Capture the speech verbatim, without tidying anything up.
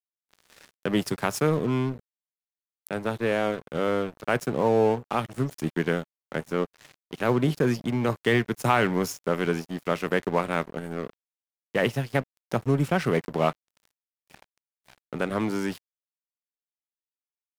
Dann bin ich zur Kasse und dann sagte er, äh, dreizehn Euro achtundfünfzig bitte. Also, ich glaube nicht, dass ich Ihnen noch Geld bezahlen muss, dafür, dass ich die Flasche weggebracht habe. Also, ja, ich dachte, ich habe doch nur die Flasche weggebracht. Und dann haben sie sich